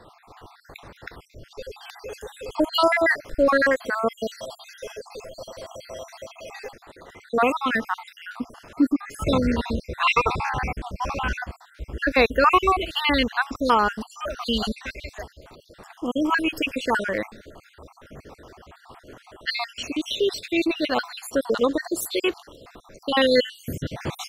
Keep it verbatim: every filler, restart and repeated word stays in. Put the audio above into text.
Okay, go ahead and unplug me when you want to take a shower. And since she's changing it at least a little bit of sleep, because